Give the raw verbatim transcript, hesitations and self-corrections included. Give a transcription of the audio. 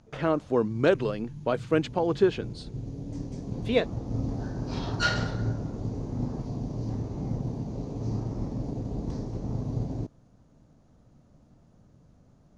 account for meddling by French politicians. Fiat.